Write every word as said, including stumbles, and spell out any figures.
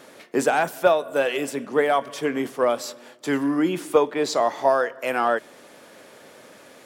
is I felt that it's a great opportunity for us to refocus our heart and our